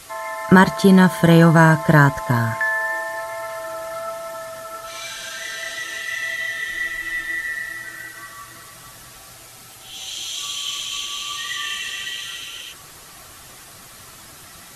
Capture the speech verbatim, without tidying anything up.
Martina Frejová Krátká.